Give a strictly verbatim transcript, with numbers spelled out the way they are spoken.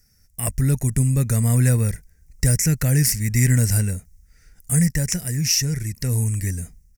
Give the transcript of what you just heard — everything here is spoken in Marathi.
आपलं कुटुंब गमावल्यावर त्याचं काळीज विदीर्ण झालं आणि त्याचं आयुष्य रितं होऊन गेलं.